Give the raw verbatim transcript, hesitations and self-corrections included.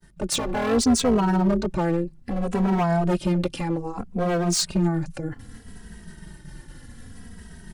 But Sir Bors and Sir Lionel departed, and within a while they came to Camelot, where was King Arthur.